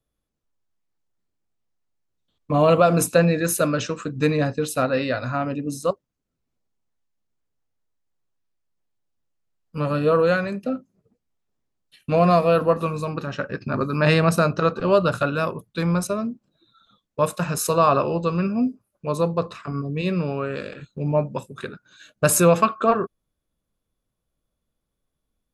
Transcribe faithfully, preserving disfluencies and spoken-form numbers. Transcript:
ما هو انا بقى مستني لسه اما اشوف الدنيا هترسى على ايه، يعني هعمل ايه بالظبط. نغيره يعني انت. ما هو انا هغير برضو النظام بتاع شقتنا، بدل ما هي مثلا تلات اوض اخليها اوضتين مثلا، وافتح الصالة على اوضة منهم، واظبط حمامين و... ومطبخ وكده. بس بفكر.